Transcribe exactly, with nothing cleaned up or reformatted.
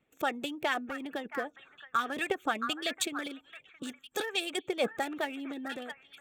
funding ക്യാമ്പയിനുകൾക്ക് അവരുടെ funding ലക്ഷ്യങ്ങളിൽ ഇത്ര വേഗത്തിൽ എത്താൻ കഴിയുമെന്നത്